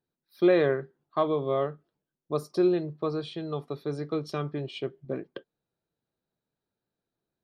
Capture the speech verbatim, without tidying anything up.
Flair, however, was still in possession of the physical championship belt.